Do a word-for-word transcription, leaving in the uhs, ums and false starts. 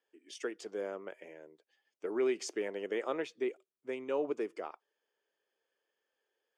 straight to them, and they're really expanding it. They under, they they know what they've got.